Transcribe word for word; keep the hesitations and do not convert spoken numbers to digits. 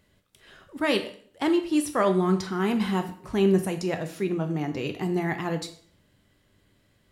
Right. M E Ps for a long time have claimed this idea of freedom of mandate, and their attitude